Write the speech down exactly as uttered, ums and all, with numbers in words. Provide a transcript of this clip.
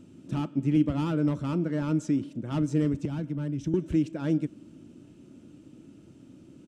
hatten die Liberalen noch andere Ansichten. Da haben sie nämlich die allgemeine Schulpflicht eingeführt.